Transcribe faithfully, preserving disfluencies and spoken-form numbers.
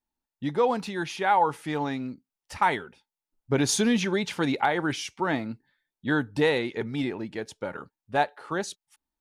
You go into your shower feeling tired, but as soon as you reach for the Irish Spring, your day immediately gets better. That crisp